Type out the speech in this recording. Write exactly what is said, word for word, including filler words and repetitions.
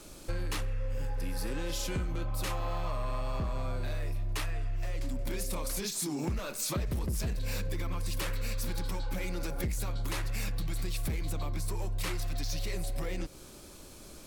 Die Seele schön betäubt. Ey, ey, ey, du bist toxisch zu hundertzwei Prozent. Digga, mach dich weg, spitte Propane und der Wichser brennt. Du bist nicht famous, aber bist du okay, spitte dich ins Brain.